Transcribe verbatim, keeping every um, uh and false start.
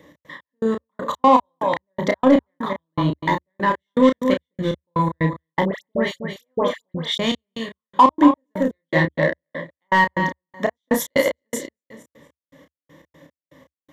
who are called and they're doubting their calling and they're not sure if they can move forward and they're feeling guilt and shame all because of their gender. And that's just it.